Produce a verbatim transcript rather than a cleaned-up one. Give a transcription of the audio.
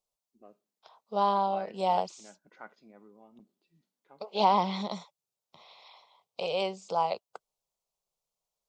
But Wow, why it's like, you know, yes. attracting everyone to come. Yeah. It is like